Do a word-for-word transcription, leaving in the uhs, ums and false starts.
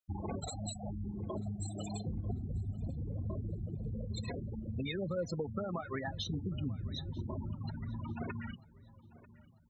The irreversible thermite reaction begins.